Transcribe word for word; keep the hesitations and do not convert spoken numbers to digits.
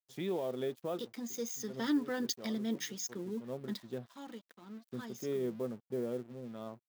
It consists of Van Brunt Elementary School and Horicon High School.